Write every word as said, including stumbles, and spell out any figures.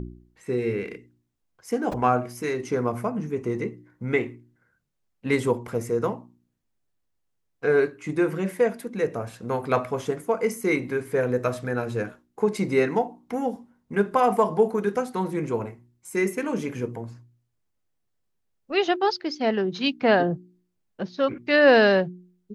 C'est, c'est normal, c'est, tu es ma femme, je vais t'aider. Mais les jours précédents, euh, tu devrais faire toutes les tâches. Donc la prochaine fois, essaye de faire les tâches ménagères quotidiennement pour ne pas avoir beaucoup de tâches dans une journée. C'est, c'est logique, je pense. Oui, je pense que c'est logique, euh, sauf que